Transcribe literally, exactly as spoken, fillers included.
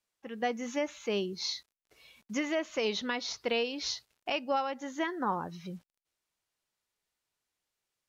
dá dezesseis. dezesseis mais três é igual a dezenove.